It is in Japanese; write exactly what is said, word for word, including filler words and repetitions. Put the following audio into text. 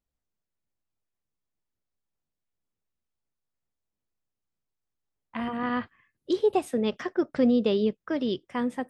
ああ、いいですね。各国でゆっくり観察